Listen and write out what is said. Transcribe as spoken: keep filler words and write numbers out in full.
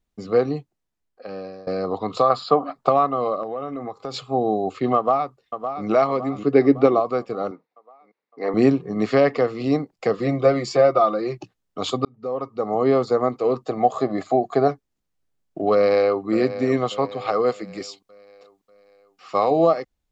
بالنسبة لي أه بكون صاحي الصبح طبعا. هو أولا هم اكتشفوا فيما بعد إن القهوة دي مفيدة جدا لعضلة القلب. جميل إن فيها كافيين. كافيين ده بيساعد على إيه؟ نشاط الدورة الدموية، وزي ما أنت قلت المخ بيفوق كده و- وبيدي إيه نشاط وحيوية في الجسم. فهو